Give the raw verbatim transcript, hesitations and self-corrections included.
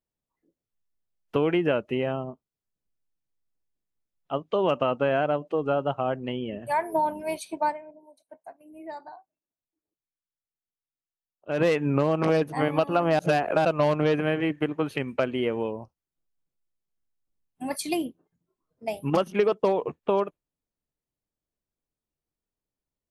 तोड़ी जाती है हाँ। अब तो बता दो यार, अब तो ज्यादा हार्ड नहीं है। यार नॉन वेज के बारे में तो मुझे पता भी नहीं ज्यादा। अरे नॉन वेज में मतलब अह, यार, नॉन वेज में भी बिल्कुल सिंपल ही है वो। मछली। नहीं। मछली को तोड़ तोड़